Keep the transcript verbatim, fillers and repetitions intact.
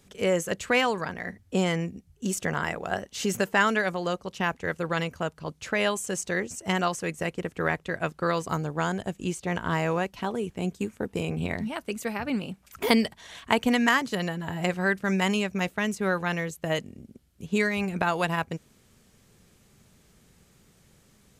is a trail runner in Eastern Iowa. She's the founder of a local chapter of the running club called Trail Sisters and also executive director of Girls on the Run of Eastern Iowa. Kelly, thank you for being here. Yeah, thanks for having me. And I can imagine, and I've heard from many of my friends who are runners, that hearing about what happened